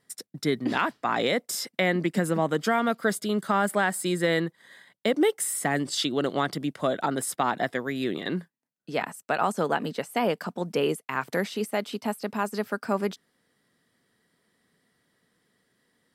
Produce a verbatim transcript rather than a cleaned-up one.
did not buy it. And because of all the drama Christine caused last season, it makes sense she wouldn't want to be put on the spot at the reunion. Yes, but also let me just say, a couple days after she said she tested positive for COVID,